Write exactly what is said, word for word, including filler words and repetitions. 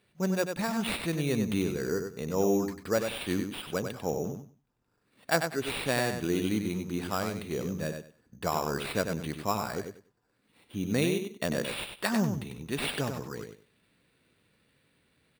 When the Palestinian dealer in old dress suits went home, after sadly leaving behind him that one dollar seventy-five, he made an astounding discovery.